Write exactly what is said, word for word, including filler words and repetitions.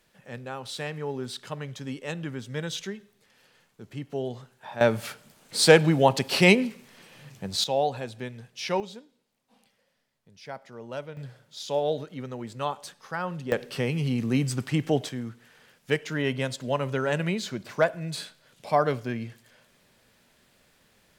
And now Samuel is coming to the end of his ministry. The people have said, we want a king, and Saul has been chosen. In chapter eleven, Saul, even though he's not crowned yet king, he leads the people to victory against one of their enemies who had threatened part of the